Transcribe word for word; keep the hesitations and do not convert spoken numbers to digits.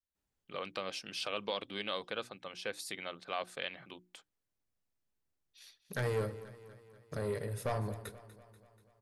لو انت مش مش شغال باردوينو او كده، فانت مش شايف السيجنال بتلعب في يعني حدود. ايوه، ايوه، ايوه، فاهمك.